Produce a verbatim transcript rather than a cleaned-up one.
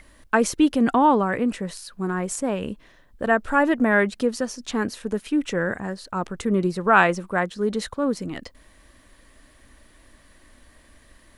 I speak in all our interests when I say that a private marriage gives us a chance for the future, as opportunities arise, of gradually disclosing it.